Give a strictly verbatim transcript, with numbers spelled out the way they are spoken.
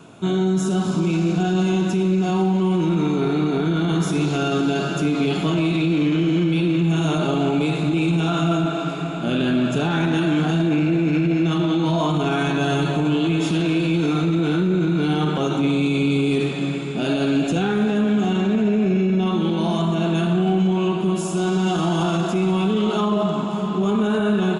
ننسخ من آية أو ننسها نأت بخير منها أو مثلها ألم تعلم أن الله على كل شيء قدير ألم تعلم أن الله له ملك السماوات والأرض وما لكم